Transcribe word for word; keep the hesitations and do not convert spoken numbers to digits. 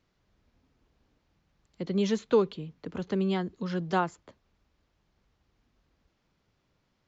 Это не жестокий, ты просто меня уже даст.